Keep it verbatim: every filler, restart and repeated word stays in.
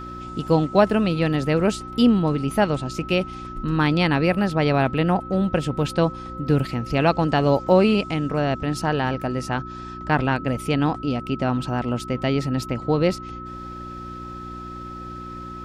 y con cuatro millones de euros inmovilizados. Así que mañana viernes va a llevar a pleno un presupuesto de urgencia. Lo ha contado hoy en rueda de prensa la alcaldesa Carla Greciano y aquí te vamos a dar los detalles en este jueves.